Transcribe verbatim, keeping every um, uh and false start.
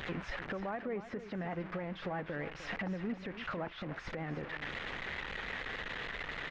The library system added branch libraries, and the research collection expanded.